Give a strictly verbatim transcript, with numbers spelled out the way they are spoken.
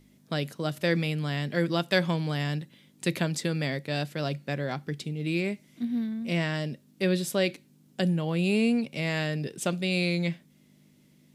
like, left their mainland or left their homeland to come to America for, like, better opportunity. Mm-hmm. And it was just, like, annoying and something